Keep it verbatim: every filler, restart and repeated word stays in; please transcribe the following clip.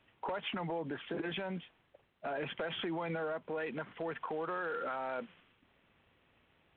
questionable decisions, uh, especially when they're up late in the fourth quarter. Uh,